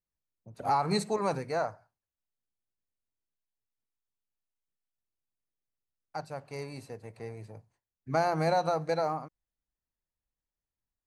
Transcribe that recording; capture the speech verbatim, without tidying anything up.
अच्छा, army school में थे क्या? अच्छा, केवी से थे, केवी से। मैं मेरा था मेरा